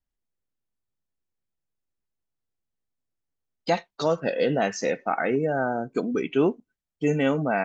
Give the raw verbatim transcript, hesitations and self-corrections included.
Chắc có thể là sẽ phải ờ, chuẩn bị trước, chứ nếu mà